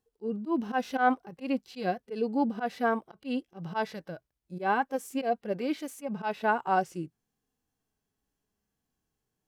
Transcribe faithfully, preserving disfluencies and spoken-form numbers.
उर्दू भाषाम् अतिरिच्य तेलुगु भाषाम् अपि अभाषत, या तस्य प्रदेशस्य भाषा आसीत्।